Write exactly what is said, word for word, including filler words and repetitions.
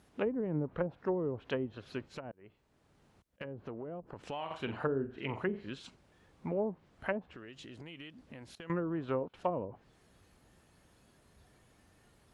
Later in the pastoral stage of society, as the wealth of flocks and herds increases, more pasturage is needed and similar results follow.